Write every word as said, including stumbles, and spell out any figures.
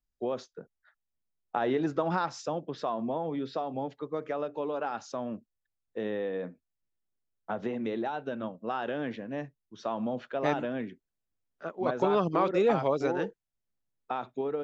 costa. Aí eles dão ração pro salmão e o salmão fica com aquela coloração é, avermelhada, não, laranja, né? O salmão fica laranja. É, a cor normal cor, dele é rosa, cor, né? A cor